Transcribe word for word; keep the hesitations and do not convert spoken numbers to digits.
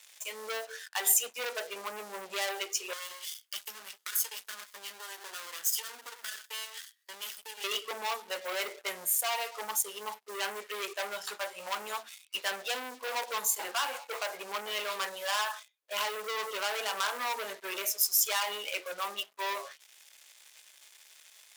al sitio de Patrimonio Mundial de Chiloé. Este es un espacio que estamos teniendo de colaboración por parte de UNESCO y de ICOMOS, de poder pensar cómo seguimos cuidando y proyectando nuestro patrimonio y también cómo conservar este patrimonio de la humanidad. Es algo que va de la mano con el progreso social, económico.